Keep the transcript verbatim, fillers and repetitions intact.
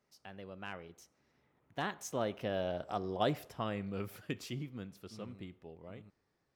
and they were married. That's like a, a lifetime of achievements for some mm. people, right? Mm.